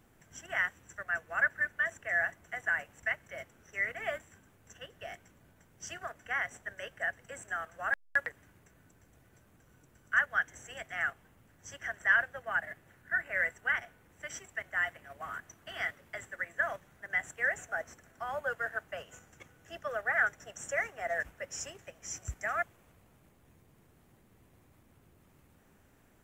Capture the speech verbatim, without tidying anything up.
She asks for my waterproof mascara, as I expected. Here it is. Take it. She won't guess the makeup is non-waterproof. I want to see it now. She comes out of the water. Her hair is wet, so she's been diving a lot. And, as the result, the mascara smudged all over her face. People around keep staring at her, but she thinks she's darn